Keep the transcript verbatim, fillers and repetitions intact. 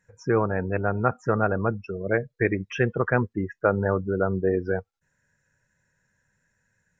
Nella nazionale maggiore per il centrocampista neozelandese.